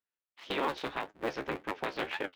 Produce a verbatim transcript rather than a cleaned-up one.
He also had visiting professorships